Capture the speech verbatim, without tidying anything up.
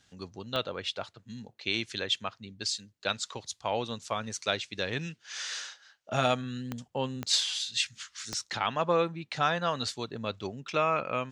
gewundert, aber ich dachte, hm, okay, vielleicht machen die ein bisschen ganz kurz Pause und fahren jetzt gleich wieder hin. Ähm, und ich, es kam aber irgendwie keiner und es wurde immer dunkler. Ähm,